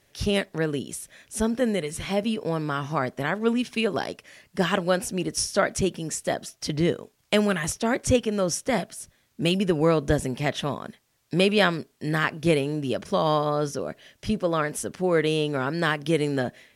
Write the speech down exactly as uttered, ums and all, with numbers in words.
can't release, something that is heavy on my heart that I really feel like God wants me to start taking steps to do. And when I start taking those steps, maybe the world doesn't catch on. Maybe I'm not getting the applause, or people aren't supporting, or I'm not getting the